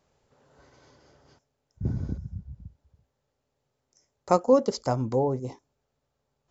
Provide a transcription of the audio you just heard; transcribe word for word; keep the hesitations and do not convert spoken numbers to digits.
погода в тамбове